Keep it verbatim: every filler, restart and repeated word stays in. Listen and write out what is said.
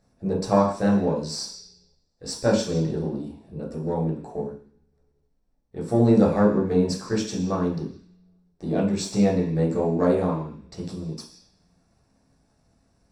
And the talk then was, especially in Italy and at the Roman court, if only the heart remains Christian-minded, the understanding may go right on, taking its